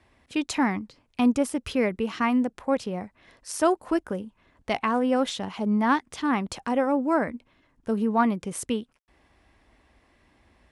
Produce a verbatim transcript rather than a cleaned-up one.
She turned and disappeared behind the portiere so quickly that Alyosha had not time to utter a word, though he wanted to speak.